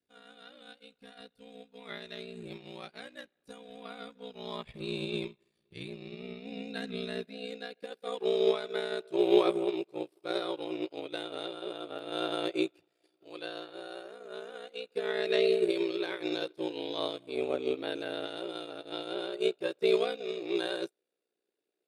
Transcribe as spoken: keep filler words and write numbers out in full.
أتوب عليهم وأنا التواب الرحيم إن الذين كفروا وماتوا وهم كفار أولئك أولئك عليهم لعنة الله والملائكة والناس